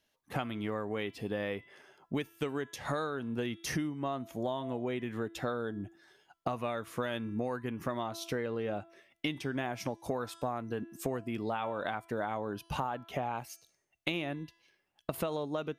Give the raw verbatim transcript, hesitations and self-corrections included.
coming your way today with the return, the two-month long-awaited return of our friend Morgan from Australia, international correspondent for the Lauer After Hours podcast, and a fellow Levitt